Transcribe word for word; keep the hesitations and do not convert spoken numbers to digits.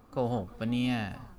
โกหกปะเนี่ย